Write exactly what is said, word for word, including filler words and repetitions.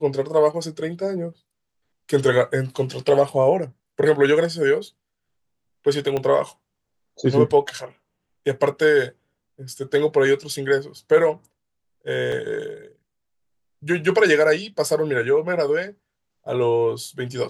encontrar trabajo hace treinta años que entregar, encontrar trabajo ahora. Por ejemplo, yo, gracias a Dios, pues sí tengo un trabajo. Sí, no sí. me puedo quejar. Y aparte, este, tengo por ahí otros ingresos. Pero eh, yo, yo para llegar ahí pasaron, mira, yo me gradué a los veintidós.